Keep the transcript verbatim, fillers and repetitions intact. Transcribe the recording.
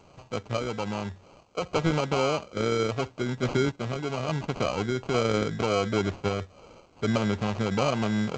att här jobbar man åtta timmar bra, eh, hårt och intensivt. Den här jobbar han så här. Det är lite bra både för, för människan som är där, men